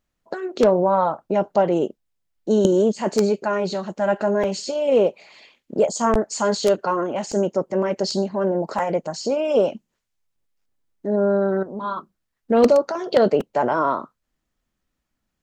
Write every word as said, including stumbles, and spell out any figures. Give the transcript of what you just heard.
環境はやっぱりいい？はちじかん以上働かないし、いや、さんさんしゅうかん休み取って毎年日本にも帰れたし、うーん、まあ、労働環境で言ったら